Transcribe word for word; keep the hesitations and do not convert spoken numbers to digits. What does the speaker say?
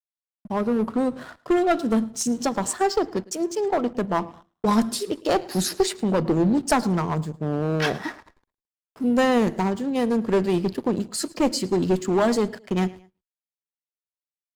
맞아요. 그 그래 가지고 나 진짜 나 사실 그 찡찡거릴 때 막 와 티비 깨 부수고 싶은 거야. 너무 짜증 나 가지고. 근데 나중에는 그래도 이게 쪼끔 익숙해지고 이게 좋아지니까 그냥